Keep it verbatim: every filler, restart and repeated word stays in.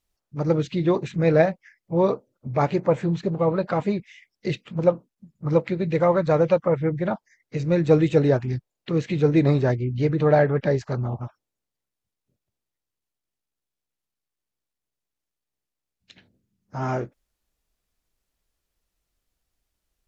मतलब उसकी जो स्मेल है वो बाकी परफ्यूम्स के मुकाबले काफी इस्ट- मतलब मतलब क्योंकि देखा होगा ज्यादातर परफ्यूम की ना स्मेल जल्दी चली जाती है, तो इसकी जल्दी नहीं जाएगी, ये भी थोड़ा एडवर्टाइज करना होगा। हाँ